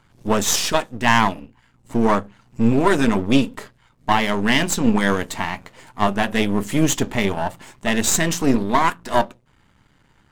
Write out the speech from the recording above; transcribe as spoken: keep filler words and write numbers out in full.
was shut down for more than a week by a ransomware attack uh, that they refused to pay off, that essentially locked up